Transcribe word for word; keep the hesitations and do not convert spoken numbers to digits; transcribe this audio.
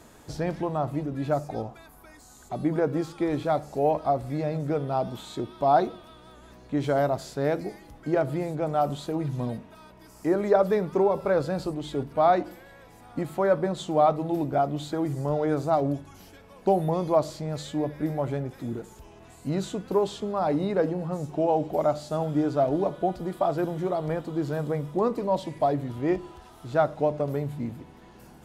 Exemplo na vida de Jacó. A Bíblia diz que Jacó havia enganado seu pai, que já era cego, e havia enganado seu irmão. Ele adentrou a presença do seu pai e foi abençoado no lugar do seu irmão Esaú, tomando assim a sua primogenitura. Isso trouxe uma ira e um rancor ao coração de Esaú, a ponto de fazer um juramento dizendo: enquanto nosso pai viver, Jacó também vive.